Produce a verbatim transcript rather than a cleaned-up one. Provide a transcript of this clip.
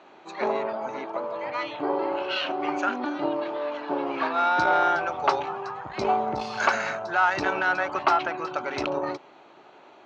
Kasi masipag ako. Minsan, yung mga ano ko, lahi ng nanay ko, tatay ko, taga rito.